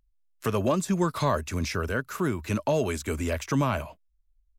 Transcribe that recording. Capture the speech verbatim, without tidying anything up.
For the ones who work hard to ensure their crew can always go the extra mile,